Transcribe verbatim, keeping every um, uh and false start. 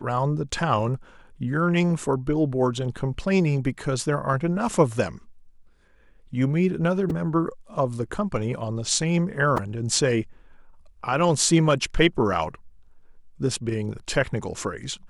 around the town yearning for billboards and complaining because there aren't enough of them. You meet another member of the company on the same errand and say, "I don't see much paper out," this being the technical phrase.